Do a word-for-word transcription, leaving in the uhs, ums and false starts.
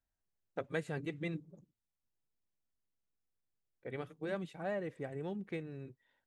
طب ماشي، هنجيب مين؟ كريم اخويا مش عارف يعني، ممكن